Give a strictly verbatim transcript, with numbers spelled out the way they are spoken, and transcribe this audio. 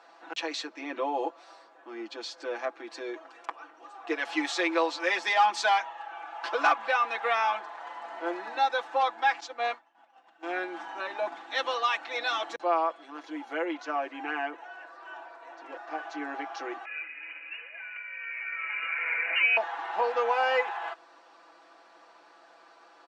chase at the end, or are you just uh, happy to get a few singles? There's the answer. Club down the ground. Another Fog maximum. And they look ever likely now to... But you'll have to be very tidy now to get Pattaya a victory. Pulled away.